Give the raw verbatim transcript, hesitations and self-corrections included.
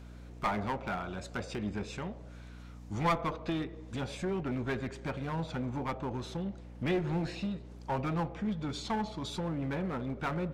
par exemple la, la spatialisation, vont apporter bien sûr de nouvelles expériences, un nouveau rapport au son, mais vont aussi, en donnant plus de sens au son lui-même, nous permettre